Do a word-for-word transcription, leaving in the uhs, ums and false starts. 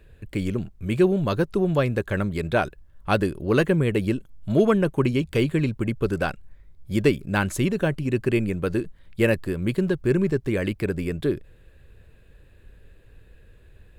வாழ்க்கையிலும் மிகவும் மகத்துவம் வாய்ந்த கணம் என்றால் அது உலக மேடையில் மூவண்ணக் கொடியைக் கைகளில் பிடிப்பதுதான். இதை நான் செய்து காட்டியிருக்கிறேன் என்பது எனக்கு மிகுந்த பெருமிதத்தை அளிக்கிறது என்று